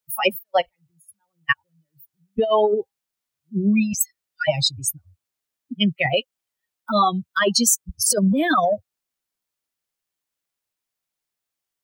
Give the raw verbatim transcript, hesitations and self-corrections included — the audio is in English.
if I feel like I've been smelling that one, there's no reason why I should be smelling it. Okay. Um, I just, so now